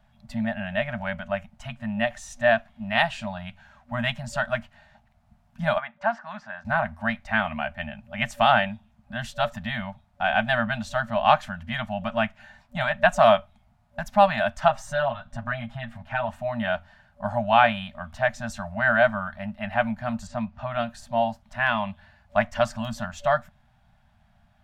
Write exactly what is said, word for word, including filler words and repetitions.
to be meant in a negative way, but like take the next step nationally where they can start, like, you know, I mean, Tuscaloosa is not a great town in my opinion. Like, it's fine. There's stuff to do. I, I've never been to Starkville. Oxford's beautiful, but like, you know, it, that's a that's probably a tough sell to, to bring a kid from California or Hawaii or Texas or wherever and, and have them come to some podunk small town like Tuscaloosa or Starkville.